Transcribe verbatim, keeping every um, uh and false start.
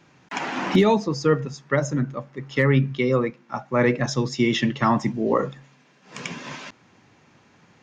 He also served as president of the Kerry Gaelic Athletic Association County Board.